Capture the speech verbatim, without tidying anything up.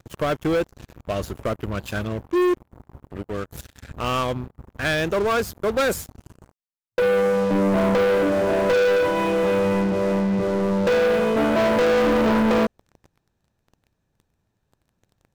subscribe to it. Well, subscribe to my channel. Um, and otherwise, God bless.